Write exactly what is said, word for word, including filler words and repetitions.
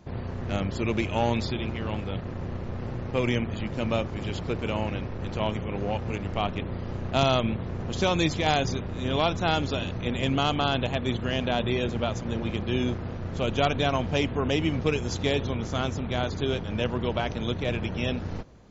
Um, so it'll be on sitting here on the podium as you come up. You just clip it on and it's all you're going to walk, put it in your pocket. Um, I was telling these guys that, you know, a lot of times uh, in, in my mind I have these grand ideas about something we can do. So I jot it down on paper, maybe even put it in the schedule and assign some guys to it and never go back and look at it again.